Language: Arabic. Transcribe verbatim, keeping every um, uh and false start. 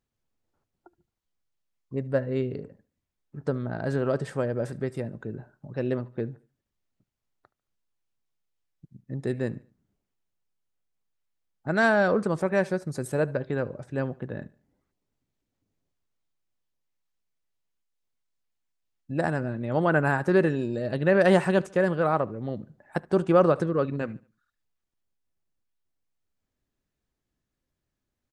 جيت بقى ايه، قلت اما اشغل وقت شويه بقى في البيت يعني وكده واكلمك وكده. انت إيه الدنيا؟ انا قلت ما اتفرج على شويه مسلسلات بقى كده وافلام وكده يعني. لا انا يعني عموما انا هعتبر الاجنبي اي حاجه بتتكلم غير عربي عموما، حتى التركي برضه اعتبره اجنبي.